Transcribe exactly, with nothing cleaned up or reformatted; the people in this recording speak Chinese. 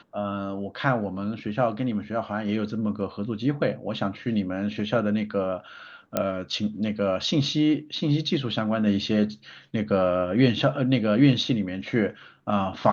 呃，我看我们学校跟你们学校好像也有这么个合作机会，我想去你们学校的那个呃，请那个信息信息技术相关的一些那个院校呃那个院系里面去啊、呃访。